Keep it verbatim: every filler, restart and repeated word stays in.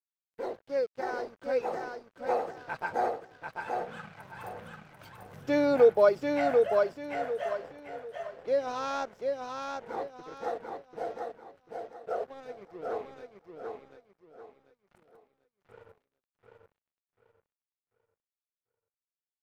Okay, Cal, you crazy, Cal, you crazy. Doodle boys, doodle boys, doodle boys, doodle boys. Get Hobbs, get Hobbs, get Hobbs.